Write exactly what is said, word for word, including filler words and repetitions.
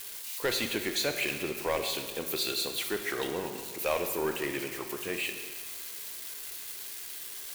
Cressy took exception to the Protestant emphasis on Scripture alone, without authoritative interpretation.